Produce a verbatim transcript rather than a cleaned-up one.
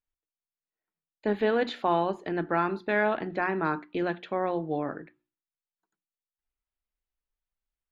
The village falls in the Bromsberrow and Dymock electoral ward.